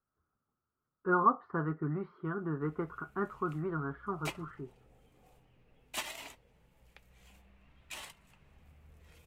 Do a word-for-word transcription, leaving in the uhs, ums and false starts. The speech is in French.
Europe savait que Lucien devait être introduit dans la chambre à coucher.